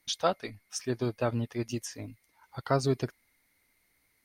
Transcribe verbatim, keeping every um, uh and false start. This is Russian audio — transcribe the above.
Штаты, следуя давней традиции, оказывают